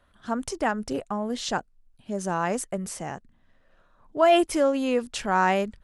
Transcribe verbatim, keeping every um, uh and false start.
Humpty Dumpty only shut his eyes and said, "Wait till you've tried.